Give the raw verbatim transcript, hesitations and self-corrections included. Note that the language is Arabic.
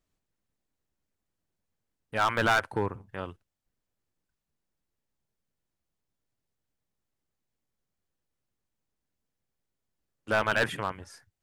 يا عم لاعب كورة يلا. لا ما لعبش مع ميسي.